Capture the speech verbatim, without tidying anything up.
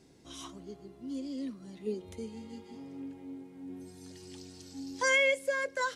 حلمي الوردي هل ستح